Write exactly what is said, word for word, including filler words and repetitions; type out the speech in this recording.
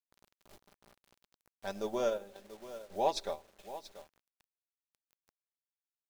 And the Word, and the Word was God, was God.